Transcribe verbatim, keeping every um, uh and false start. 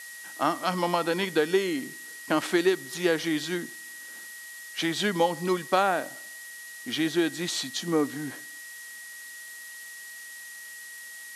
À un moment donné, de lire, quand Philippe dit à Jésus, « Jésus, montre-nous le Père. » Et Jésus a dit, « Si tu m'as vu,